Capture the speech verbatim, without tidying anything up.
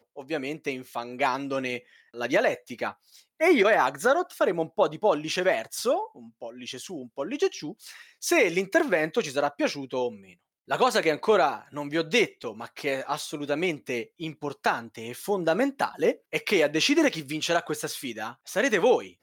ovviamente infangandone la dialettica. E io e Axaroth faremo un po' di pollice verso, un pollice su, un pollice giù, se l'intervento ci sarà piaciuto o meno. La cosa che ancora non vi ho detto, ma che è assolutamente importante e fondamentale, è che a decidere chi vincerà questa sfida sarete voi.